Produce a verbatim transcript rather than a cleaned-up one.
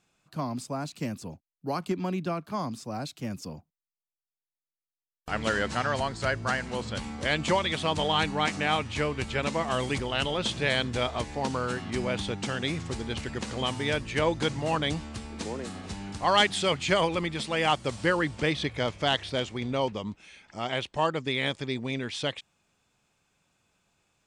com slash cancel. rocketmoney.com slash cancel. I'm Larry O'Connor alongside Brian Wilson. And joining us on the line right now, Joe DeGenova, our legal analyst and uh, a former U S attorney for the District of Columbia. Joe, good morning. Good morning. All right, so Joe, let me just lay out the very basic uh, facts as we know them. Uh, as part of the Anthony Weiner sex